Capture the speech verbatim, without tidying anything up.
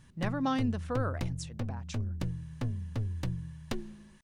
"Never mind the fur," answered the bachelor.